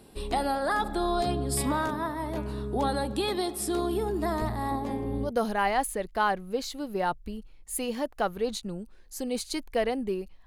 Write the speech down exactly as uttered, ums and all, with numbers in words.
ਉਹ ਦੁਹਰਾਇਆ ਸਰਕਾਰ ਵਿਸ਼ਵ ਵਿਆਪੀ ਸਿਹਤ ਕਵਰੇਜ ਨੂੰ ਸੁਨਿਸ਼ਚਿਤ ਕਰਨ ਦੇ